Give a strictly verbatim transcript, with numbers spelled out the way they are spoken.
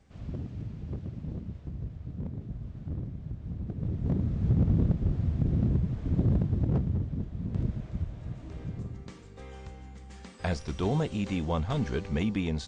As the Dorma E D one hundred may be installed